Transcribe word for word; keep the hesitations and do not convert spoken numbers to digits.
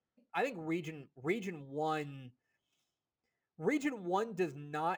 I think region region one region one does not